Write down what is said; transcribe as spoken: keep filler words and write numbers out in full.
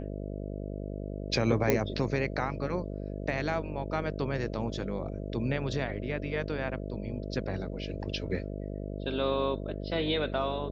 चलो भाई, अब कुछ। तो फिर एक काम करो, पहला मौका मैं तुम्हें देता हूँ। चलो, तुमने मुझे आइडिया दिया है तो यार अब तुम ही मुझसे पहला क्वेश्चन पूछोगे। चलो, अच्छा ये बताओ